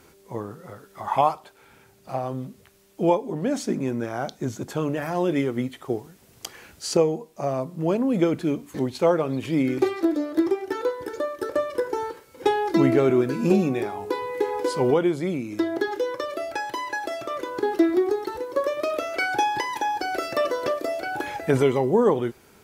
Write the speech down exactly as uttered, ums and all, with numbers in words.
or, or, or hot. Um, what we're missing in that is the tonality of each chord. So uh, when we go to, we start on G, we go to an E now. So what is E? Is there's a world.